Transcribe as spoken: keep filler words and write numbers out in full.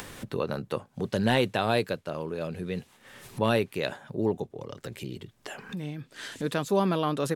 tuotanto. Mutta näitä aikatauluja on hyvin vaikea ulkopuolelta kiihdyttää. Niin. Nythän Suomella on tosi